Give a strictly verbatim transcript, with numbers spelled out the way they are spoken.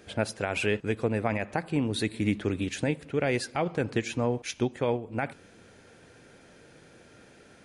na straży wykonywania takiej muzyki liturgicznej, która jest autentyczną sztuką na